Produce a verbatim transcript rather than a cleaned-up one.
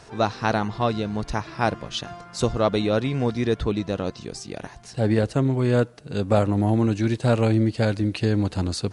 و حرم‌های مطهر باشد. سهراب یاری، مدیر تولید رادیو زیارت: طبیعتاً ما باید برنامه‌هامون رو جوری طراحی می‌کردیم که متناسب